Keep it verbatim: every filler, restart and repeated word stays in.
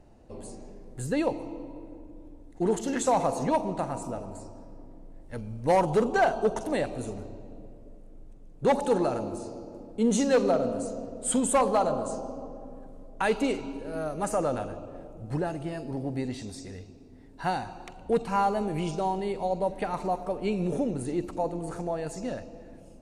Bizda yo'q. Urug'chilik sohasi yo'q mutaxassislarimiz. E, bordirda o'qitmayapmiz uni. Doktorlarimiz, injenerlarimiz, suvsozlarimiz, I T e, masalalari bularga ham urg'u berishimiz kerak. Ha, o ta'lim vijdoniy, odobga, axloqqa eng muhim bizning e'tiqodimiz himoyasiga